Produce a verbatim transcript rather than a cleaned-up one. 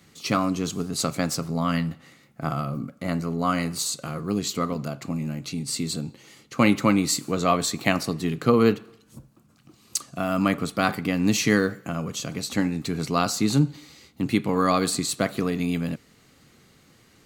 challenges with its offensive line, um, and the Lions uh, really struggled that twenty nineteen season. twenty twenty was obviously canceled due to COVID. Uh, Mike was back again this year, uh, which I guess turned into his last season, and people were obviously speculating even